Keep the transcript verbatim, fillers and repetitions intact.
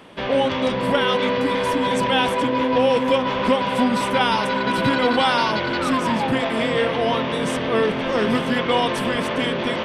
On the ground, he thinks he has mastered all the kung fu styles. It's been a while since he's been here on this earth, looking all twisted.